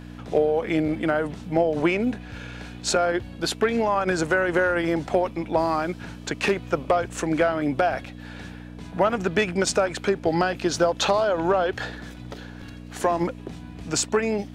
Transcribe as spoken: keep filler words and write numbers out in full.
or in, you know, more wind. So the spring line is a very, very important line to keep the boat from going back. One of the big mistakes people make is they'll tie a rope from the spring